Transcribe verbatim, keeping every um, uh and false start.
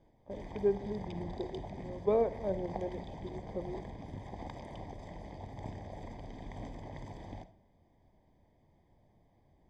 I accidentally deleted the video, but I have managed to recover it.